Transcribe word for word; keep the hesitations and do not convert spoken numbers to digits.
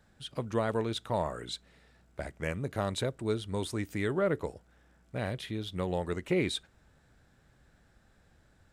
of driverless cars. Back then, the concept was mostly theoretical. That is no longer the case.